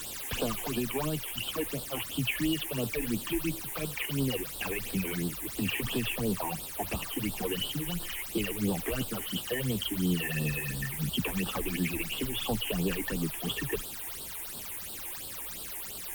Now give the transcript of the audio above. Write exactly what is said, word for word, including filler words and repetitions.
C'est des joints qui souhaitent instituer ce qu'on appelle des plaidés coupables criminels, avec une, une suppression en, en partie des cours d'assises et la mise en place d'un système qui, euh, qui permettra de juger les crimes sans qu'il y ait un véritable procès.